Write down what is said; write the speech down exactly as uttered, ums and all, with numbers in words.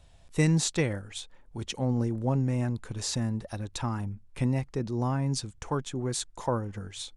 Thin stairs, which only one man could ascend at a time, connected lines of tortuous corridors.